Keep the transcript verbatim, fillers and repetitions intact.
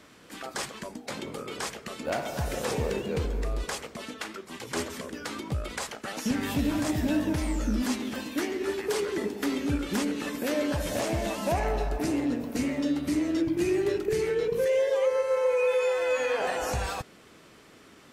That's the way to do it.